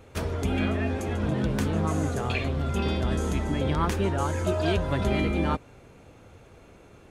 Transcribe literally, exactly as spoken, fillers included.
ये हम जा रहे हैं स्ट्रीट में, यहाँ के रात की एक बज रहे हैं, लेकिन आप